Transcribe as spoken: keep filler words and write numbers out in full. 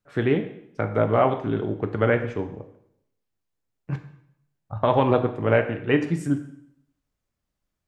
في ليه تصدق بقى وت- وكنت بلاقي في شغل بقى. اه والله كنت بلاقي فيه، لقيت فيه سل...